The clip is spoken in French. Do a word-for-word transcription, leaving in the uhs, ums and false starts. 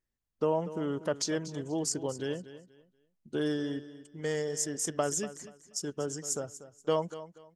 Donc, euh, quatrième niveau au secondaire. De- mais c'est c'est basique, c'est basique ça. Donc,